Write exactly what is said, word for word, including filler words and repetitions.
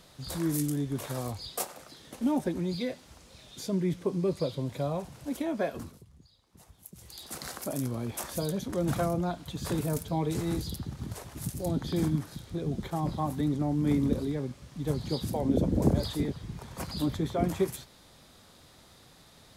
It's a really, really good car. And I think when you get somebody who's putting bug flaps on the car, they care about them. But anyway, so let's run the car on that, just see how tidy it is. One or two little car part dings on me, and little, you have a, you'd have a job following as I point out to you. One or two stone chips.